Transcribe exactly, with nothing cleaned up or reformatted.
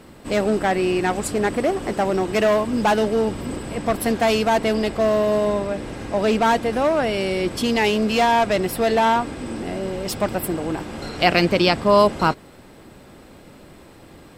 egunkari nagusienak ere, eta bueno, gero badugu portzentai bat euneko hogei bat edo, e, Txina, India, Venezuela e, esportatzen duguna. Errenteriako pap